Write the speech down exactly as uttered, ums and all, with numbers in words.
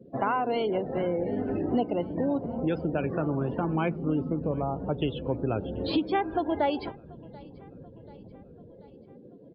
tare, este necrescut. Eu sunt Alexandru Mureșan, maestru instructor la acești copilași. Și ce ați făcut aici?